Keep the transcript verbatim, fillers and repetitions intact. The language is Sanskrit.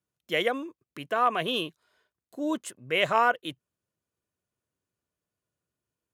इत्ययं पितामही कूच् बेहार् इत्यस्याः